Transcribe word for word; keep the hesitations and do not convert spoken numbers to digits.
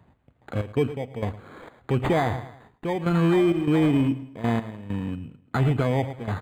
uh, good footballer. But yeah, Dublin are really, really, um, I think they're up there.